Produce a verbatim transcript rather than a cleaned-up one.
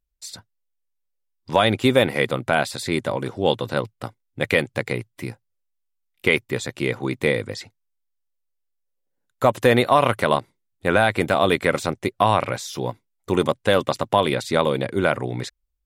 Vain kivenheiton päässä siitä oli huoltoteltta ja kenttäkeittiö. Keittiössä kiehui teevesi. Kapteeni Arkela ja lääkintäalikersantti Aarressuo tulivat teltasta paljasjaloin ja yläruumis